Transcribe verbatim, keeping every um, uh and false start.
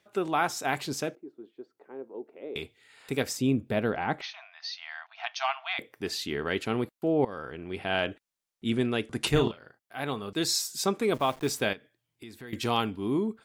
The last action set piece was just kind of okay. I think I've seen better action this year. We had John Wick this year, right? John Wick four, and we had even like The Killer. I don't know. There's something about this that is very John Woo,